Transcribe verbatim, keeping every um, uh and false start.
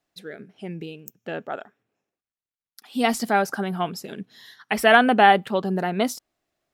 his room, him being the brother. He asked if I was coming home soon. I sat on the bed, told him that I missed